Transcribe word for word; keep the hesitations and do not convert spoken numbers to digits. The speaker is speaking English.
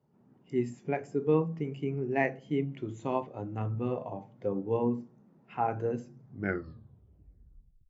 His flexible thinking led him to solve a number of the world's hardest maths